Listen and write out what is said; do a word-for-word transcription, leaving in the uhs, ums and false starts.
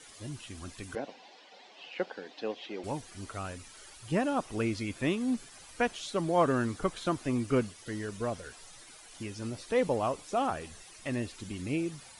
Then she went to Gretel, shook her till she awoke, and cried, "Get up, lazy thing! Fetch some water and cook something good for your brother. He is in the stable outside, and is to be made